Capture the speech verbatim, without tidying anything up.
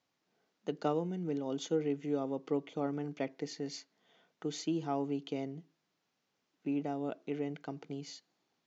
The government will also review our procurement practices to see how we can weed our errant companies.